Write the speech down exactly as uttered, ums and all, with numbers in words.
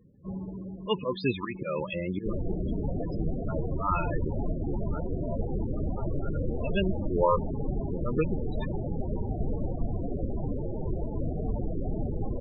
Hello, folks, this is Rico, and you're live eleven for November the tenth.